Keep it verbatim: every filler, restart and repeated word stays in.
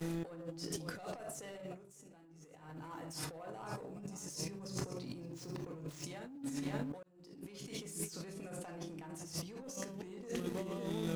Und die Körperzellen nutzen dann diese R N A als Vorlage, um dieses Virusprotein zu produzieren. Und wichtig ist es zu wissen, dass da nicht ein ganzes Virus gebildet wird,